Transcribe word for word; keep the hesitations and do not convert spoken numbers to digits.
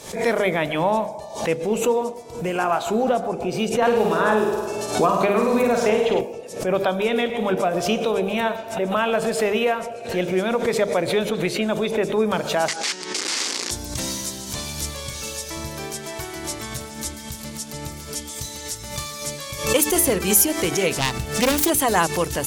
te regañó, te puso de la basura porque hiciste algo mal, o aunque no lo hubieras hecho, pero también él, como el padrecito, venía de malas ese día y el primero que se apareció en su oficina fuiste tú y marchaste. Este servicio te llega gracias a la aportación